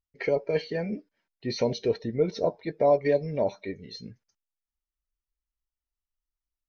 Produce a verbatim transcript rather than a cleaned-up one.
Körperchen, die sonst durch die Milz abgebaut werden, nachgewiesen.